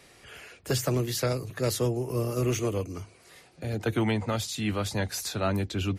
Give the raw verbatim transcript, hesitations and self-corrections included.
te stanowiska są różnorodne. Takie umiejętności właśnie jak strzelanie czy rzut